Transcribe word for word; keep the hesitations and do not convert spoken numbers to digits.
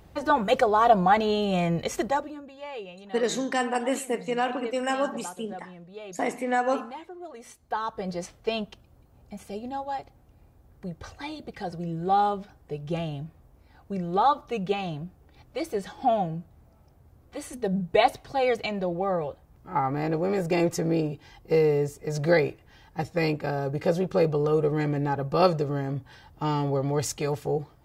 don't make a lot of money and it's the W N B A and you know, pero es un cantante excepcional porque tiene una voz distinta. ¿Sabes? Tiene una voz. They never really stop and just think and say, you know what? We play because we love the game. We love the game. This is home. This is the best players in the world. Oh man, the women's game to me is is great. I think uh, because we play below the rim and not above the rim, um, we're more skillful.